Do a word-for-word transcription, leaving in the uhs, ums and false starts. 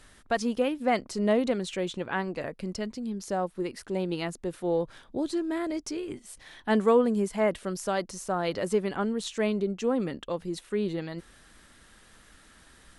But he gave vent to no demonstration of anger, contenting himself with exclaiming as before, "What a man it is!" and rolling his head from side to side as if in unrestrained enjoyment of his freedom and